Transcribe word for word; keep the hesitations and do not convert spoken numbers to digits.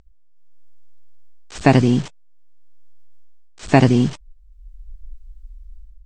Fetty. Fetty.